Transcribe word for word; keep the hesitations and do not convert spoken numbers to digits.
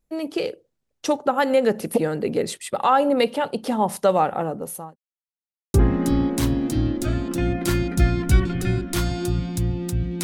Seninki çok daha negatif yönde gelişmiş ve aynı mekan iki hafta var arada sadece.